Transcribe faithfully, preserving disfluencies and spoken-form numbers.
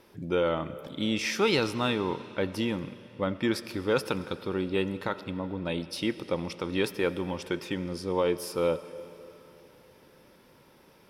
Да. И еще я знаю один вампирский вестерн, который я никак не могу найти, потому что в детстве я думал, что этот фильм называется